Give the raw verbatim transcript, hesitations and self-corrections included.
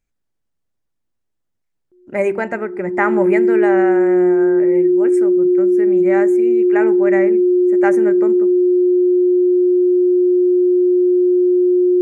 Me di cuenta porque me estaba moviendo la, el bolso, pues entonces miré así y claro, pues era él, se estaba haciendo el tonto.